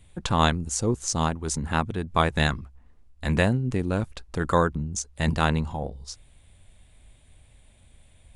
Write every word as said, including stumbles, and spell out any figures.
For a time the south side was inhabited by them, and then they left their gardens and dining halls.